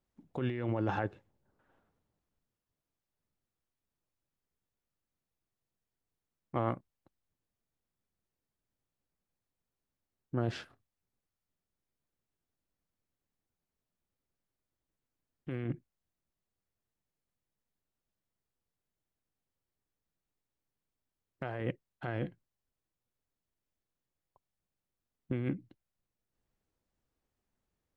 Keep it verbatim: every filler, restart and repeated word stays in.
كل يوم ولا حاجة؟ اه. ماشي. امم. اي. اي. امم.